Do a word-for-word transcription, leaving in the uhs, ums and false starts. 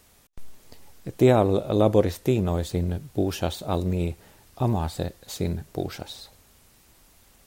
Tial laboristinoj sin puŝas al ni, amase sin puŝas.